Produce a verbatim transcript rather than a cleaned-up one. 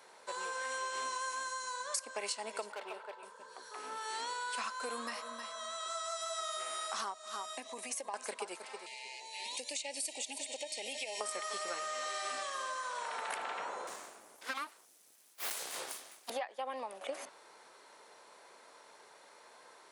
उसकी परेशानी कम करनी करनी क्या करूं मैं मैं हाँ हाँ मैं पूर्वी से बात करके देख करके देख तो, तो शायद उसे कुछ ना कुछ पता चल ही गया होगा लड़की के बारे में। या या वन मोमेंट प्लीज।